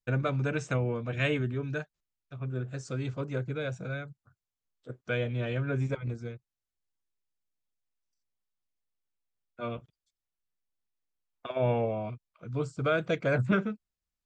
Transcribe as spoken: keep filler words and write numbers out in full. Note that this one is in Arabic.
سلام بقى المدرس لو مغايب اليوم ده، تاخد الحصة دي فاضية كده، يا سلام. كانت يعني أيام لذيذة بالنسبة لي. اه. اه. بص بقى انت كلام.